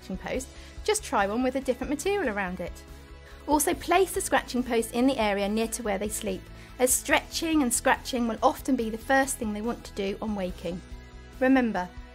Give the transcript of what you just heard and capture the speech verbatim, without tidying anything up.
scratching post, just try one with a different material around it. Also place the scratching post in the area near to where they sleep, as stretching and scratching will often be the first thing they want to do on waking. Remember,